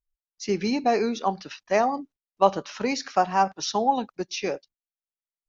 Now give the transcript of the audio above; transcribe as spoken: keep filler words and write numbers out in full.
Sy wie by ús om te fertellen wat it Frysk foar har persoanlik betsjut.